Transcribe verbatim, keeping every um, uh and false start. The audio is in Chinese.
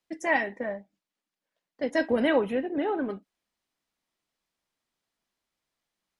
在对对，在国内我觉得没有那么